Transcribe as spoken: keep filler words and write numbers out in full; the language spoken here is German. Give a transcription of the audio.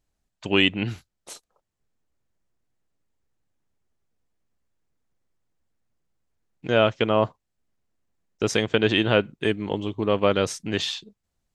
Druiden. Ja, genau. Deswegen finde ich ihn halt eben umso cooler, weil er es nicht